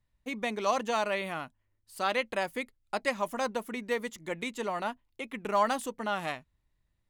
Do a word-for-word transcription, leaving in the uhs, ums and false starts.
ਅਸੀਂ ਬੰਗਲੌਰ ਜਾ ਰਹੇ ਹਾਂ। ਸਾਰੇ ਟ੍ਰੈਫਿਕ ਅਤੇ ਹਫੜਾ ਦਫੜੀ ਦੇ ਵਿੱਚ ਗੱਡੀ ਚਲਾਉਣਾ ਇੱਕ ਡਰਾਉਣਾ ਸੁਪਨਾ ਹੈ।